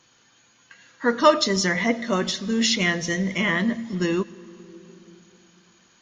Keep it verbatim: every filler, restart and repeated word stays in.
Her coaches are head coach Lou Shanzan and Lou